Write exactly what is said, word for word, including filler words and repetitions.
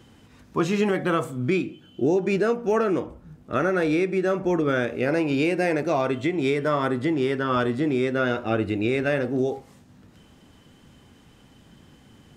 Position vector of B OP தான் போடணும், ஆனால் நான் ஏபி தான் போடுவேன். ஏன்னா இங்கே ஏ தான் எனக்கு ஆரிஜின், ஏ தான் ஆரிஜின், ஏ தான் ஆரிஜின், ஏ தான் ஆரிஜின், ஏ தான் எனக்கு ஓ.